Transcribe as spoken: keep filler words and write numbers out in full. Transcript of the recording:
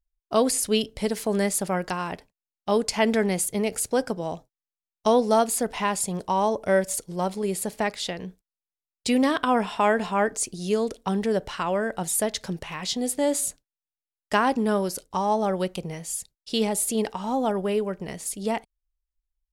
O sweet pitifulness of our God! O tenderness inexplicable! O love surpassing all earth's loveliest affection! Do not our hard hearts yield under the power of such compassion as this? God knows all our wickedness. He has seen all our waywardness, yet